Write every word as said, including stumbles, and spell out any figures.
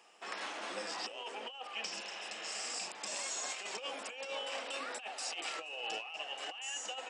Let's go from Lufkin to Bloomfield, New Mexico, out of the land of